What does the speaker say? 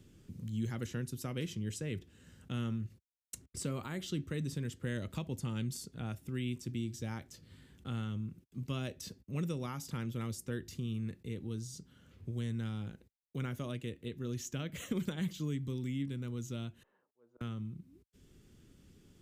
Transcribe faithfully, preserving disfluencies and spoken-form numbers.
you have assurance of salvation. You're saved. Um, so I actually prayed the sinner's prayer a couple times, uh, three to be exact. Um, but one of the last times when I was thirteen, it was when, uh, when I felt like it, it really stuck, when I actually believed, and I was, uh, was, um,